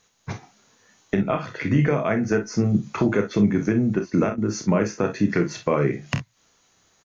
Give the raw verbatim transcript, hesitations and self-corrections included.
In acht Ligaeinsätzen trug er zum Gewinn des Landesmeistertitels bei.